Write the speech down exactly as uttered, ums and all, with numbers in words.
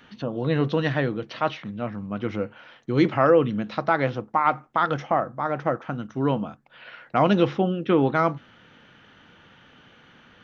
这我跟你说，中间还有个插曲，你知道什么吗？就是有一盘肉里面，它大概是八八个串儿，八个串儿串的猪肉嘛。然后那个风，就我刚刚